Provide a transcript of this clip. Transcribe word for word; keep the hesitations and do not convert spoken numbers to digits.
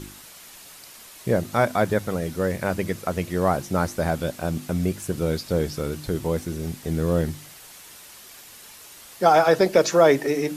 Yeah, I, I definitely agree, and I think it's I think you're right. It's nice to have a, a, a mix of those two, so the two voices in, in the room. Yeah, I think that's right. It,